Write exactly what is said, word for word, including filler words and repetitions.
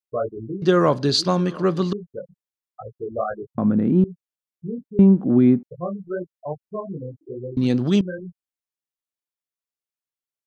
by the leader of the Islamic Revolution, Ayatollah Ali Khamenei, meeting with hundreds of prominent Iranian women